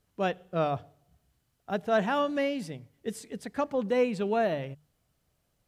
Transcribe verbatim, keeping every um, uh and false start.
But uh, I thought, how amazing. It's, it's a couple days away.